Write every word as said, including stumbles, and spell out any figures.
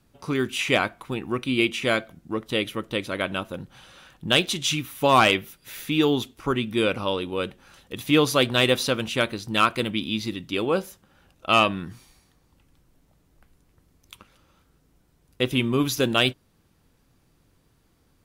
clear check. Queen, rook e eight check, rook takes, rook takes, I got nothing. Knight to g five feels pretty good, Hollywood. It feels like knight f seven check is not going to be easy to deal with. Um, if he moves the knight